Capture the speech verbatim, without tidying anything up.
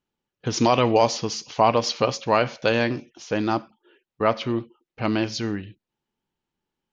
His mother was his father's first wife Dayang Zainab Ratu Permaisuri.